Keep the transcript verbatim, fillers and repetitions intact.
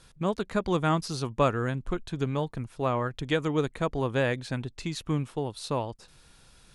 Melt a couple of ounces of butter and put to the milk and flour together with a couple of eggs and a teaspoonful of salt.